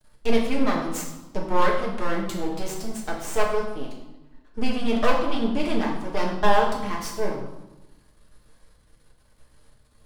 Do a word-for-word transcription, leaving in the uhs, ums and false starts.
In a few moments, the board had burned to a distance of several feet, leaving an opening big enough for them all to pass through.